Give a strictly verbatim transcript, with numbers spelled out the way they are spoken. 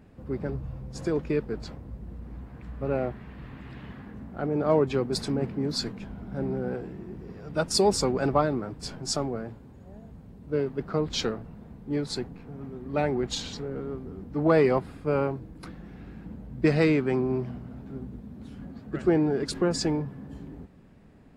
we can still keep it. But uh, I mean, our job is to make music, and uh, that's also environment in some way. The the culture, music, language, uh, the way of uh, behaving between expressing